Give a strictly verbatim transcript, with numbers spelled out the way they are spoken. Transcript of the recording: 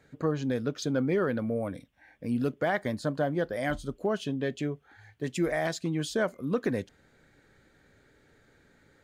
The person that looks in the mirror in the morning and you look back, and sometimes you have to answer the question that you that you're asking yourself, looking at you.